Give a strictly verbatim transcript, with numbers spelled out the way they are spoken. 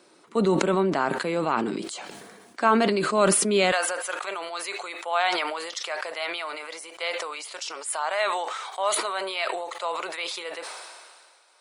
pod upravom Darka Jovanovića. Kamerni hor smjera za crkvenu muziku i pojanje Muzičke akademije Univerziteta u Istočnom Sarajevu osnovan je u oktobru dve hiljade